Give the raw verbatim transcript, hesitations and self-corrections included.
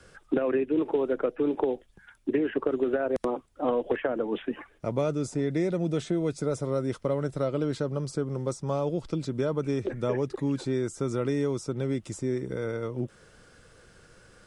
دا اوریدونکو د کتونکو ډیر شکرګزار یم او خوشاله اوسئ. آباد اوسئ. ډیر مو د شی و چې را سره د خبرونه تر غلې شبنم صاحب نو بس ما غوښتل چې بیا به دعوت کو چې څه زړې او څه نوې کیسې